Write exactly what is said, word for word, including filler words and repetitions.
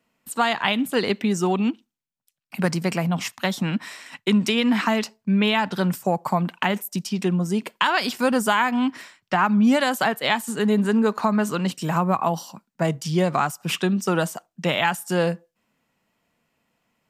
zwei Einzelepisoden, über die wir gleich noch sprechen, in denen halt mehr drin vorkommt als die Titelmusik. Aber ich würde sagen, da mir das als erstes in den Sinn gekommen ist, und ich glaube auch bei dir war es bestimmt so, dass der erste